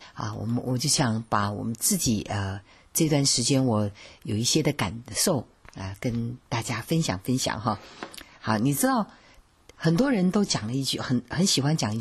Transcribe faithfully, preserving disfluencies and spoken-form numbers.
啊，我们我就想把我们自己呃这段时间我有一些的感受啊、呃，跟大家分享分享哈。好，你知道很多人都讲了一句很很喜欢讲一句